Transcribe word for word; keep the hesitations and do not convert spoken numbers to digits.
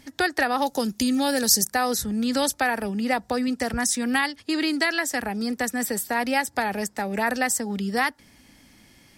el trabajo continuo de los Estados Unidos para reunir apoyo internacional y brindar las herramientas necesarias para restaurar la seguridad.